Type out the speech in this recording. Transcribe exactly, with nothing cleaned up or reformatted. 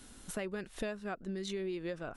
as they went further up the Missouri River.